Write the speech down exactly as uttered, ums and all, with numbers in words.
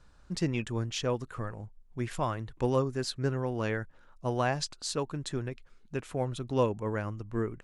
Continue to unshell the kernel. We find, below this mineral layer, a last silken tunic that forms a globe around the brood.